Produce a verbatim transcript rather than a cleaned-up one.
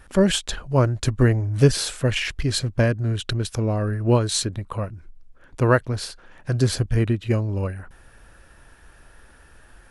First one to bring this fresh piece of bad news to Mister Lowry was Sidney Carton, the reckless and dissipated young lawyer.